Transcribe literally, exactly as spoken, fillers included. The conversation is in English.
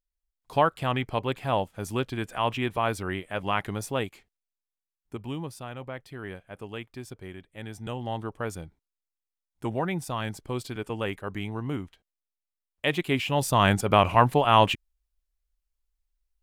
Clark County Public Health has lifted its algae advisory at Lacamas Lake. The bloom of cyanobacteria at the lake dissipated and is no longer present. The warning signs posted at the lake are being removed. Educational signs about harmful algae